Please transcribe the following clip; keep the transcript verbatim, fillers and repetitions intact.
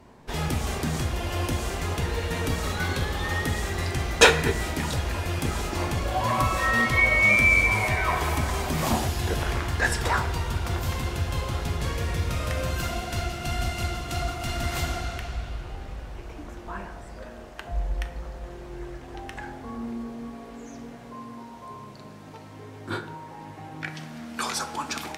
Doesn't count. It takes a while. Oh, it's a bunch of them.